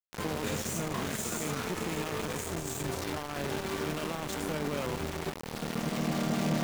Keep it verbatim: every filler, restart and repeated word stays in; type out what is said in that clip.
for the snow has been dipping over the crimson sky in the last farewell.